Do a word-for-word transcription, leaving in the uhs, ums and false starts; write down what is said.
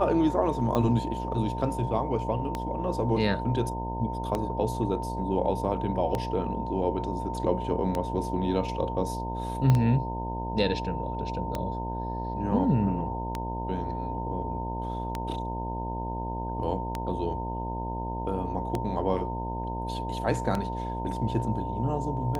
irgendwie sagen das immer alle und ich, ich also ich kann es nicht sagen, weil ich war nirgendwo anders, aber ich Ja. finde jetzt nichts Krasses auszusetzen, so außer halt den Baustellen und so, aber das ist jetzt, glaube ich, auch irgendwas, was du in jeder Stadt hast. Mhm. Ja, das stimmt auch, das stimmt auch. Ja, Hm. genau. Deswegen, ähm, ja, also äh, mal gucken, aber ich, ich weiß gar nicht, will ich mich jetzt in Berlin oder so bewerben?